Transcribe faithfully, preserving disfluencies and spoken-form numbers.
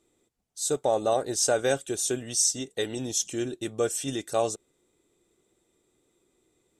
Cependant, il s'avère que celui-ci est minuscule et Buffy l'écrase.